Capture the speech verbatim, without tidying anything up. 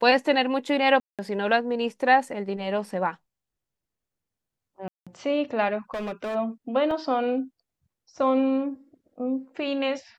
Puedes tener mucho dinero, pero si no lo administras, el dinero se va. Sí, claro, como todo. Bueno, son, son mm, fines